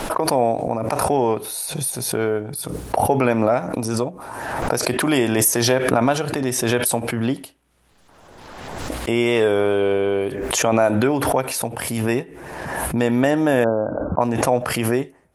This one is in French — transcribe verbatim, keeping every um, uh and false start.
Par contre, on n'a pas trop ce, ce, ce, ce problème-là, disons, parce que tous les, les cégeps, la majorité des cégeps sont publics, et euh, tu en as deux ou trois qui sont privés, mais même euh, en étant privé,